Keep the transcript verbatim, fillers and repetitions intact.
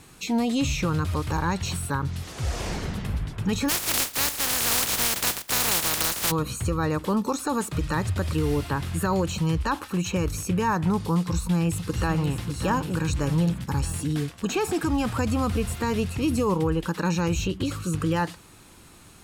еще на полтора часа. Началась фестиваля конкурса «Воспитать патриота». Заочный этап включает в себя одно конкурсное испытание «Я гражданин России». Участникам необходимо представить видеоролик, отражающий их взгляд